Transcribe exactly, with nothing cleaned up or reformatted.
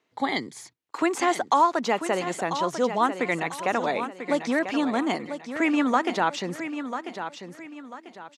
Quince. Quince has all the jet-setting essentials you'll want for your next getaway, like European linen, premium luggage options, premium luggage options, premium luggage options.